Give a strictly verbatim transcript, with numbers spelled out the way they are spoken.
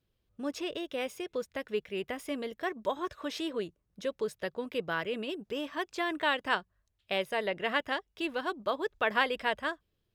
मुझे एक ऐसे पुस्तक विक्रेता से मिलकर बहुत खुशी हुई जो पुस्तकों के बारे में बेहद जानकार था। ऐसा लग रहा था कि वह बहुत पढ़ा लिखा था।